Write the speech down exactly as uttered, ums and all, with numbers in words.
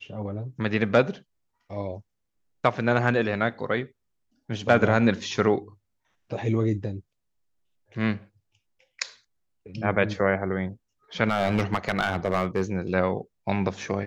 مش اولا. مدينة بدر. اه. تعرف ان انا هنقل هناك قريب. مش بدر، والله. هنقل في الشروق. ده حلوة جدا. امم ابعد م- شوية حلوين عشان نروح مكان اهدى بقى بإذن الله وانضف شوية.